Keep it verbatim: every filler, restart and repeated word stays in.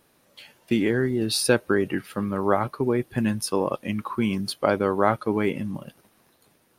The area is separated from the Rockaway Peninsula in Queens by the Rockaway Inlet.